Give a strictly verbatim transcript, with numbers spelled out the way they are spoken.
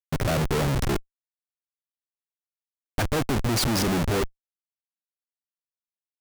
about it. I felt that this was an important